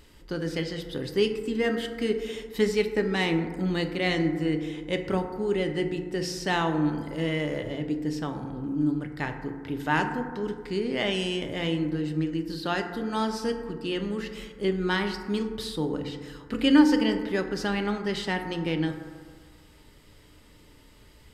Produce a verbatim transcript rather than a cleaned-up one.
Todas estas pessoas. Daí que tivemos que fazer também uma grande uh, procura de habitação, uh, habitação no mercado privado, porque em, em dois mil e dezoito nós acolhemos uh, mais de mil pessoas. Porque a nossa grande preocupação é não deixar ninguém na